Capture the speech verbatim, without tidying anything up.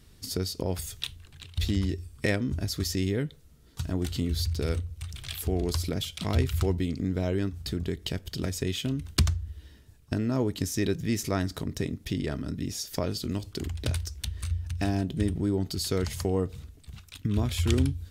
of P M as we see here, and we can use the forward slash I for being invariant to the capitalization. And now we can see that these lines contain P M and these files do not do that. And maybe we want to search for mushroom,